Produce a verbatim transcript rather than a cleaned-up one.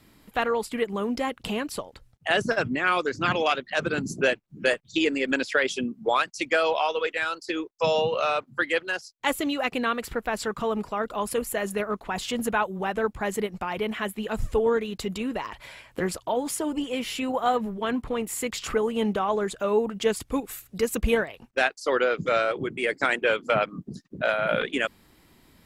Federal student loan debt canceled. As of now, there's not a lot of evidence that that he and the administration want to go all the way down to full uh, forgiveness. S M U economics professor Cullum Clark also says there are questions about whether President Biden has the authority to do that. There's also the issue of one point six trillion dollars owed just poof, disappearing. That sort of uh, would be a kind of, um, uh, you know,